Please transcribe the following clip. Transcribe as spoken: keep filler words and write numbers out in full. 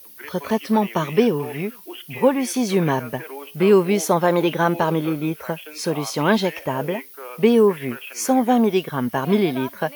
Traitement par Beovu, brolucizumab. Beovu cent vingt milligrammes par millilitre, solution injectable. Beovu cent vingt milligrammes par millilitre,